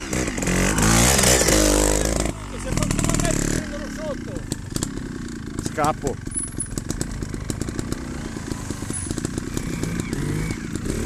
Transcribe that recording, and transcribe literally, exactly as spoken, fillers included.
Se qualcuno mette prendono sotto. Scappo.